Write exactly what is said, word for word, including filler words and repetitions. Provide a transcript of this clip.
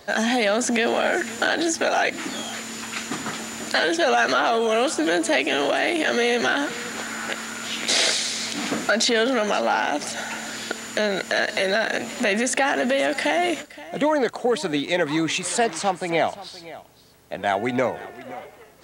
Hey, it was a good word. I just feel like, I just feel like my whole world's been taken away. I mean, my, my children are my life, and, and I, they just got to be okay. During the course of the interview, she said something else, and now we know.